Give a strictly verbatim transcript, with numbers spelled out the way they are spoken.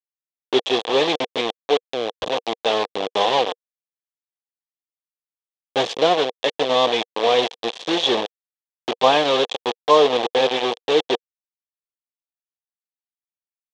which is ranging between fourteen and twenty thousand dollars. That's not an economic wise decision to buy an electrical car when the battery goes dead.